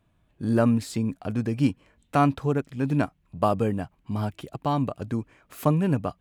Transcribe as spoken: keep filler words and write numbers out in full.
ꯂꯝꯁꯤꯡ ꯑꯗꯨꯗꯒꯤ ꯇꯥꯟꯊꯣꯔꯛꯂꯗꯨꯅ ꯕꯥꯕꯔꯅ ꯃꯍꯥꯛꯀꯤ ꯑꯄꯥꯝꯕ ꯑꯗꯨ ꯐꯪꯅꯅꯕ